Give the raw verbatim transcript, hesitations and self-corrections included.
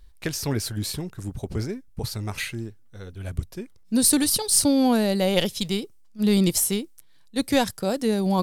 Quelles sont les solutions que vous proposez pour ce marché euh, de la beauté ? Nos solutions sont euh, la R F I D, le N F C, le Q R code euh, ou